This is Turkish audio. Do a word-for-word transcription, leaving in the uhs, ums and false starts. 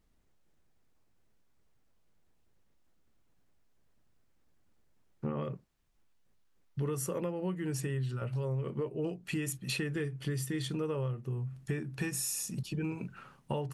Ha, burası ana baba günü seyirciler falan. Ve o P S şeyde PlayStation'da da vardı o. Pe- PES iki bin altı